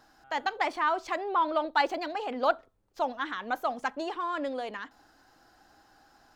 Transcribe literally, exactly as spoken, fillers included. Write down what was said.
แต่ตั้งแต่เช้าฉันมองลงไปฉันยังไม่เห็นรถส่งอาหารมาส่งสักยี่ห้อนึงเลยนะ